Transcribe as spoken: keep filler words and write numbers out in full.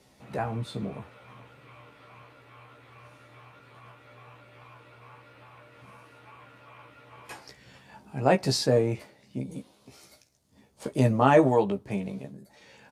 Down some more. I like to say, you, you, in my world of painting, and